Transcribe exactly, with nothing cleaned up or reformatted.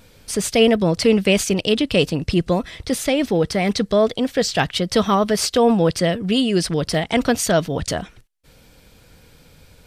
Sustainable to invest in educating people to save water and to build infrastructure to harvest stormwater, reuse water and conserve water.